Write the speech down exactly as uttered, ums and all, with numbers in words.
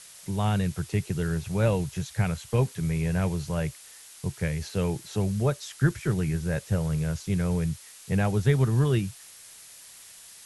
line in particular as well just kind of spoke to me, and I was like, okay, so so what scripturally is that telling us, you know? And and I was able to really